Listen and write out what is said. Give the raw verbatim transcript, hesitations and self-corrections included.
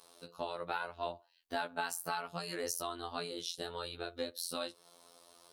کاربرها در بسترهای رسانه‌های اجتماعی و وبسایت